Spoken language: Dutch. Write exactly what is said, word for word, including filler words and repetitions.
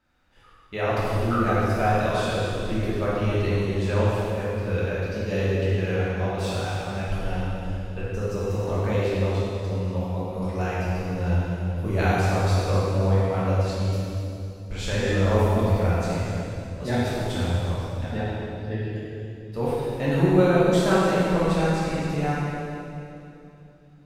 Je had voldoening uit het feit als als het publiek het waardeert en je zelf hebt, eh, hebt het idee dat je er alles eigenlijk aan hebt gedaan, dat dat dat dan oké is. En als het dan nog ook nog leidt tot een, eh, goede uitslag is dat ook mooi, maar dat is niet per se de hoofdmotivatie, als ik Ja, het goed samenvat. Ja, ja, zeker. tof. En hoe, eh, hoe staat de improvisatie in het theater?